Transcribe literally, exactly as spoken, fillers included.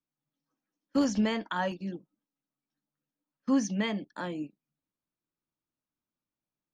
Whose men are you? Whose men are you?